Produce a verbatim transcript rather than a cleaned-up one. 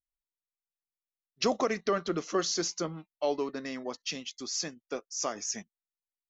Joker returned to the first system, although the name was changed to Synthesizing.